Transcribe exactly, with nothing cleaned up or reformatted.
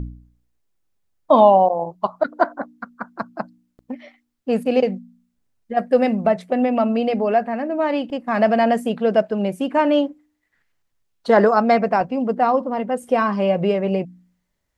ओह! इसीलिए जब तुम्हें बचपन में मम्मी ने बोला था ना तुम्हारी कि खाना बनाना सीख लो, तब तुमने सीखा नहीं। चलो अब मैं बताती हूँ, बताओ तुम्हारे पास क्या है अभी अवेलेबल।